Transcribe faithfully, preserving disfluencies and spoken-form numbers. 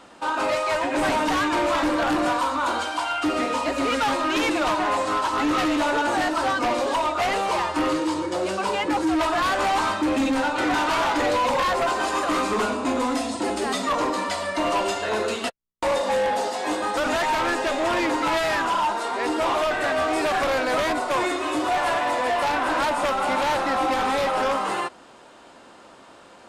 Perché un paesano nostro che scriva un libro acerca di los corazones, de su vivencia, y por qué no celebrarlo y festejarlo juntos. Perfectamente, muy bien. Estoy sorprendido por el evento de tan altos pilates que han hecho.